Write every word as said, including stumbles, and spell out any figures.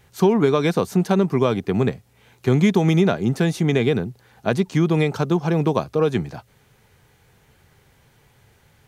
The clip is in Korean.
서울 외곽에서 승차는 불가하기 때문에 경기도민이나 인천 시민에게는 아직 기후동행 카드 활용도가 떨어집니다.